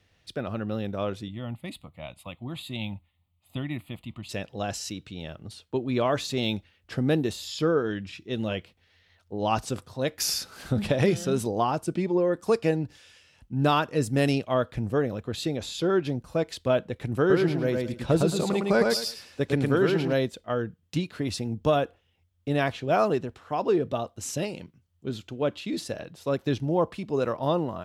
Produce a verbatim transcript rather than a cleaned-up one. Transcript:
spend one hundred million dollars a year on Facebook ads. Like we're seeing thirty to fifty percent less C P Ms, but we are seeing tremendous surge in like lots of clicks. Okay. Mm-hmm. So there's lots of people who are clicking. Not as many are converting. Like we're seeing a surge in clicks, but the conversion, conversion rates, rates because, because of so, so many clicks, clicks the, the conversion, conversion rates are decreasing, but in actuality, they're probably about the same as to what you said. It's like there's more people that are online.